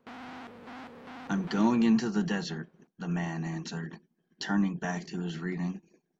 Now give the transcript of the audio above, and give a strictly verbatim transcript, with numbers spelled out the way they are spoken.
"I'm going into the desert," the man answered, turning back to his reading.